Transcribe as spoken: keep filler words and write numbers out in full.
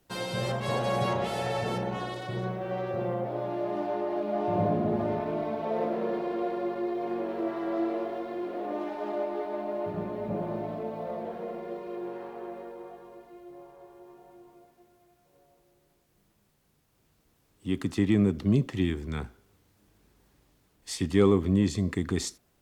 Екатерина Дмитриевна сидела в низенькой гостиной.